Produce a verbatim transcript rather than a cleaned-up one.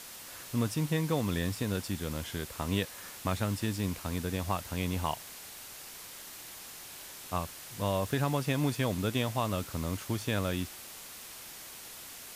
那么今天跟我们连线的记者呢是唐烨，马上接进唐烨的电话。唐烨你好。啊，呃，非常抱歉，目前我们的电话呢可能出现了一